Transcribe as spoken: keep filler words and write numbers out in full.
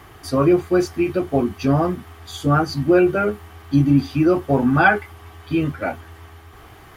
El episodio fue escrito por John Swartzwelder y dirigido por Mark Kirkland.